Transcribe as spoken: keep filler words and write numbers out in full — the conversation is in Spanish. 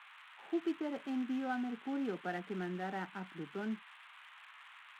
Júpiter envió a Mercurio para que mandara a Plutón.